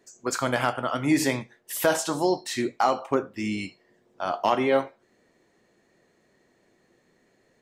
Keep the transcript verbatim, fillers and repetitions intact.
what's going to happen, I'm using Festival to output the uh, audio.